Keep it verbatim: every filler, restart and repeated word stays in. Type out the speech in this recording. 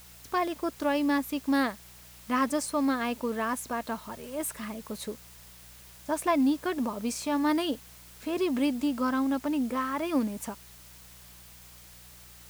यसपालिको त्रैमासिकमा राजस्वमा आएको ह्रासबाट हरेस खाएको छु, जसलाई निकट भविष्यमा नै फेरि वृद्धि गराउन पनि गाह्रै हुनेछ।